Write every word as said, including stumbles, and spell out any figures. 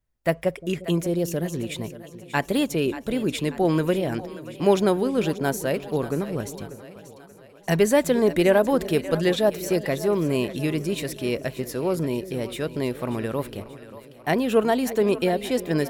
так как их интересы различны. А третий, привычный полный вариант, можно выложить на сайт органа власти. Обязательной переработке подлежат все казенные, юридические, официозные и отчетные формулировки. Они журналистами и общественностью